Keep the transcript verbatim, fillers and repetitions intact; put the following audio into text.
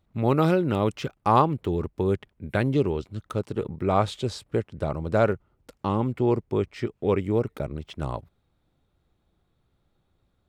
مونوہل ناوٕ چھِ عام طور پٲٹھۍ ڈنجہِ روزنہٕ خٲطرٕ بلاسٹس پٮ۪ٹھ دارومدار تہٕ عام طور پٲٹھۍ چھِ اورٕ یور کرنٕچ ناو۔